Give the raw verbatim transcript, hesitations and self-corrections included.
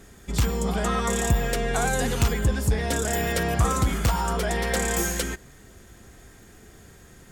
Taking money to the ceiling.